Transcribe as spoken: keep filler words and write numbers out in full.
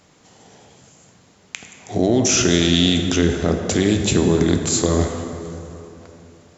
лучшие игры от третьего лица